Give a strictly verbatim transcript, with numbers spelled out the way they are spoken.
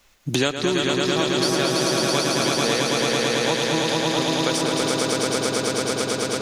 Bientôt, il viendra le service de droite de terre.